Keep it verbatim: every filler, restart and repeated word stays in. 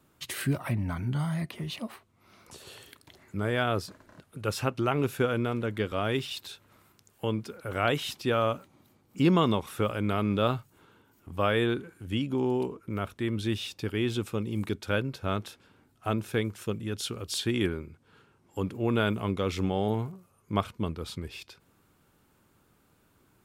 füreinander, Herr Kirchhoff? Naja, das hat lange füreinander gereicht und reicht ja immer noch füreinander, weil Viggo, nachdem sich Therese von ihm getrennt hat, anfängt von ihr zu erzählen. Und ohne ein Engagement macht man das nicht.